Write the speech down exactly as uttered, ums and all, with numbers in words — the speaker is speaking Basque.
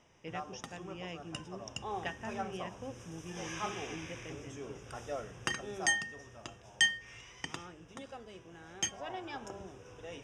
erakustaldia egin du Kataluniako mugimendu independentista. 아, 유준혁 감독이구나. 그 사람이야 뭐. 그래.